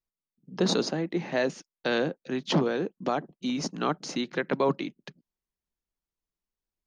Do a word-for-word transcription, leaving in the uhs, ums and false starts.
The society has a ritual but is not secret about it.